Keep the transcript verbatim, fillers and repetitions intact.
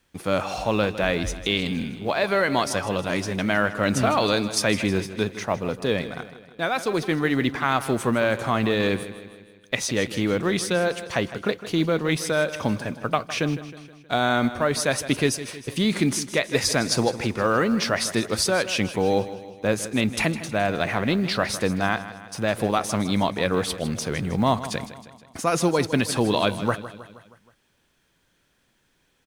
for holidays in, whatever it might say, holidays in America, and so oh, then saves you the, the trouble of doing that. Now, that's always been really, really powerful from a kind of S E O keyword research, pay-per-click keyword research, content production um, process, because if you can get this sense of what people are interested or searching for, there's an intent there that they have an interest in that, so therefore that's something you might be able to respond to in your marketing. So that's always been a tool that I've recommended